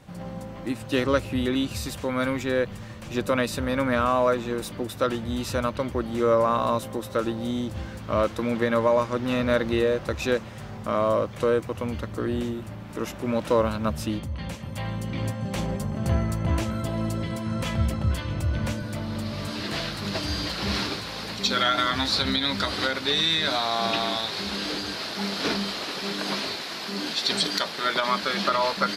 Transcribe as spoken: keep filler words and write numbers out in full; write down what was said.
I v těchto chvílích si vzpomenu, že, že to nejsem jenom já, ale že spousta lidí se na tom podílela a spousta lidí tomu věnovala hodně energie, takže to je potom takový trošku motor hnací. Včera ráno jsem minul Kapverdy a ještě před Kapverdama to vypadalo tak